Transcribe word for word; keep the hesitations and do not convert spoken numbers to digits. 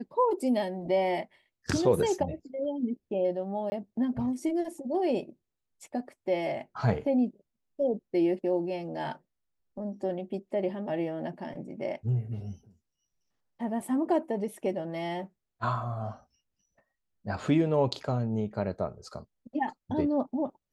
高知なんで、気のそうでせいかもしすね。れないんですけれども、やっなんか星がすごい近くて、はい。手にそうっていう表現が本当にぴったりはまるような感じで、うんうんうん、ただ寒かったですけどね。ああ、冬の期間に行かれたんですか？いや、あで、の、もう